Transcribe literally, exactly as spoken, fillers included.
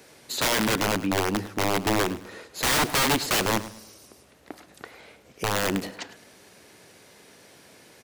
psalm we're going to be in. We'll be in Psalm forty-seven. And